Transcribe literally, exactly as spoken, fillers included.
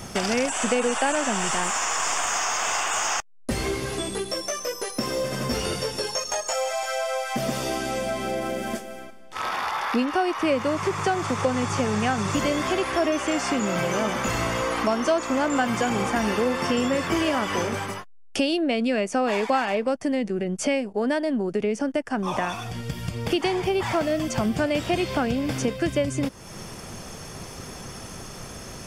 을 그대로 따라갑니다. 윈터히트에도 특정 조건을 채우면 히든 캐릭터를 쓸 수 있는데요. 먼저 종합만점 이상으로 게임을 클리어하고 게임 메뉴에서 L과 R 버튼을 누른 채 원하는 모드를 선택합니다. 히든 캐릭터는 전편의 캐릭터인 제프 젠슨